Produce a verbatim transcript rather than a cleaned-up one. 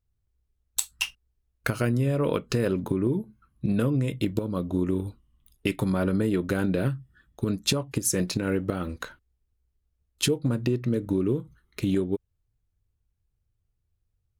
Kaka nyero otel Gulu nonge i boma Gulu i kumalo me Uganda kun cok ki Centenary Bank. Cuk madit me Gulu kiyubo